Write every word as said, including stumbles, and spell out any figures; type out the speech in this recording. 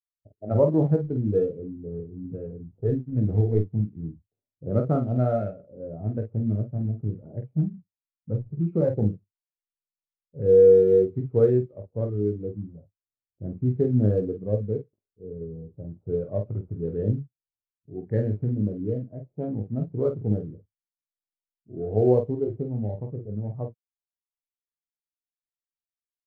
انا برضو بحب ال ال ال الفيلم اللي هو يكون ايه، يعني مثلا انا آه، عندك فيلم مثلا ممكن يبقى اكشن بس فيه شويه كوميدي، آه، فيه شويه افكار لذيذه. كان في فيلم لبراد بيت، آه، كان في قطر في اليابان، وكان الفيلم مليان اكشن وفي نفس الوقت كوميديا، وهو طول الفيلم معتقد ان هو حظ.